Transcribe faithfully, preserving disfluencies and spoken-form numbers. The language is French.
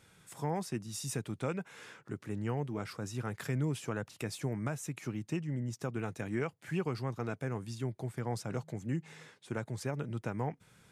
France et d'ici cet automne. Le plaignant doit choisir un créneau sur l'application Ma Sécurité du ministère de l'Intérieur, puis rejoindre un appel en visioconférence à l'heure convenue. Cela concerne notamment